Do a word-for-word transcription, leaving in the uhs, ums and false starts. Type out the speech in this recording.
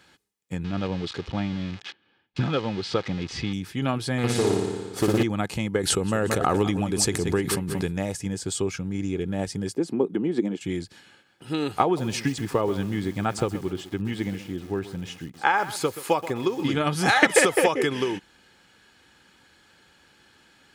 and none of them was complaining. None of them was sucking their teeth. You know what I'm saying? So for me, when I came back to America, I really wanted to take a break from the nastiness of social media, the nastiness. This the music industry is. I was in the streets before I was in music, and I tell people the, the music industry is worse than the streets. Abso-fucking-lutely. You know what I'm saying? Abso-fucking-lutely.